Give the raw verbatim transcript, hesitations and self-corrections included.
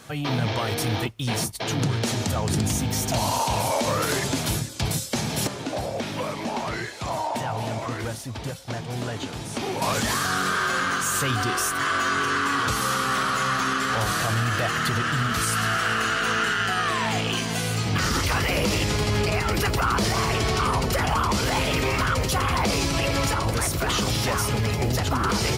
Hyena biting the East Tour twenty sixteen. Italian progressive death metal legends. Sadist. All coming back to the East. The special guest on the whole tour.